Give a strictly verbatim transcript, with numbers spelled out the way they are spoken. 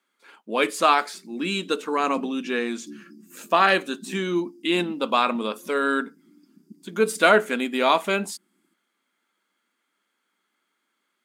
White Sox lead the Toronto Blue Jays five to two in the bottom of the third. It's a good start, Finney. The offense